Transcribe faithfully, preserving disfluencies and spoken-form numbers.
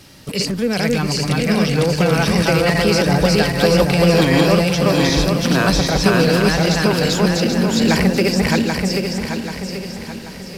Es el primer reclamo que tenemos. Luego cuando la gente viene aquí se da cuenta de todo lo que hay alrededor, es más atrasado. La gente que se jala, la gente que se jala, la gente que se jala.